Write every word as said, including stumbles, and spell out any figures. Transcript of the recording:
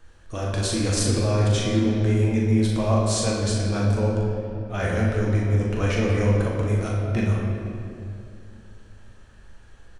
Glad to see a civilized human being in these parts, said Mister Glenthorpe. I hope you'll give me the pleasure of your company at dinner.